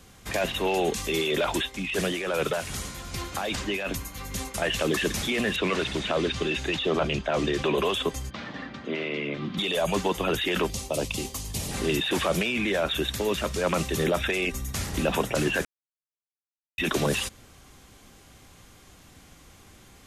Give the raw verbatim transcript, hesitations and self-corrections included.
caso eh, la justicia no llegue a la verdad, hay que llegar a establecer quiénes son los responsables por este hecho lamentable, doloroso, eh, y elevamos votos al cielo para que eh, su familia, su esposa pueda mantener la fe y la fortaleza como es.